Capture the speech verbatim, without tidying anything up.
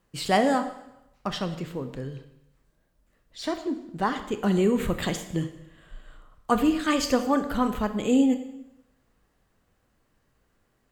de sladrer, og så vil de få en bøde. Sådan var det at leve for kristne. Og vi rejste rundt, kom fra den ene